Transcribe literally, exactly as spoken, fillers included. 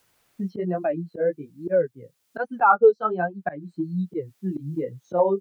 四千两百一十二点一二点，纳斯达克上扬一百一十一点四零点，收